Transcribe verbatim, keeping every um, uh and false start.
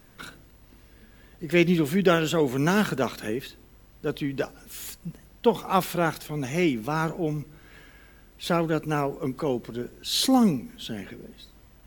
Ik weet niet of u daar eens over nagedacht heeft, dat u da- toch afvraagt van, hé, hey, waarom zou dat nou een koperen slang zijn geweest?